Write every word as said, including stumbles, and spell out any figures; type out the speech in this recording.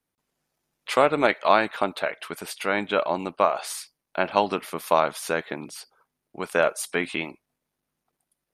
Try to make eye contact with a stranger on the bus and hold it for five seconds without speaking.